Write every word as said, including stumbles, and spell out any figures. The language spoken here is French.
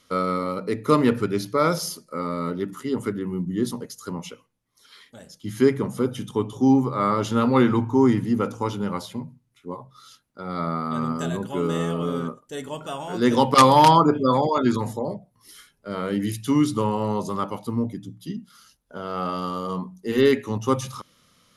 Euh, et comme il y a peu d'espace, euh, les prix en fait, de l'immobilier sont extrêmement chers. Ouais. Ce qui fait qu'en fait, tu te retrouves à… Généralement, les locaux, ils vivent à trois générations, tu vois. Euh, ah, donc, tu as la grand-mère, euh, tu as les grands-parents. Les grands-parents, les parents et les enfants. Euh, ils vivent tous dans un appartement qui est tout petit. Euh, et quand toi, tu travailles